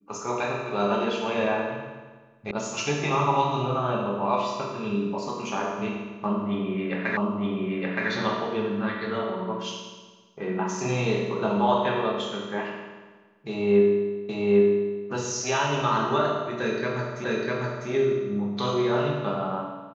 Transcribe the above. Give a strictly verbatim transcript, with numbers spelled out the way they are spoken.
التذكرة بتاعتها بتبقى غالية شوية يعني. بس مشكلتي معاها برضه إن أنا ما بعرفش أستخدم الباصات، مش عارف ليه. عندي حاجة عندي حاجة شبه فوبيا منها كده، وما بعرفش. إيه، بحسني لما بقعد فيها ببقى مش مرتاح. إيه، بس يعني مع الوقت بتركبها كتير، تركبها كتير مضطر يعني.